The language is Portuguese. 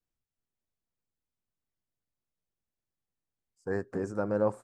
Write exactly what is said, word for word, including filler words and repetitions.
Certeza da melhor